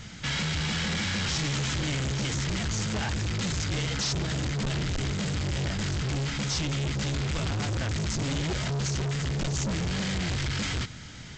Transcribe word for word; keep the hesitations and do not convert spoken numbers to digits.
Жизнь не с места, извечной борьбе. Учитель пара смеется, песни.